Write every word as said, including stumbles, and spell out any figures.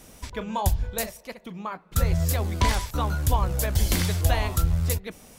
Come on, let's get to my place. Shall we have some fun? Baby, the thing. Check the